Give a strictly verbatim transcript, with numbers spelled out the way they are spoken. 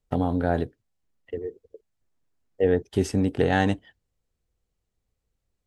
Tamam Galip. Evet, evet kesinlikle yani